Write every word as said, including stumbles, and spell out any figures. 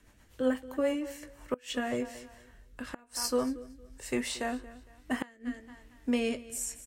lecwydd, Rwsiaidd, y chafswm, ffiwsia, y hen, mêts,